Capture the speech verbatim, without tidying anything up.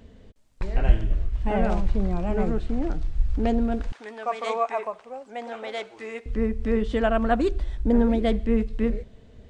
Alors, signora, loro signora. Men men men non mi dai più, men non mi dai più, più, più, se la ram la vita, men non mi dai più, più.